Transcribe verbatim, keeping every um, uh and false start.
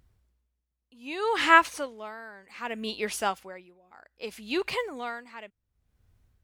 you have to learn how to meet yourself where you are. If you can learn how to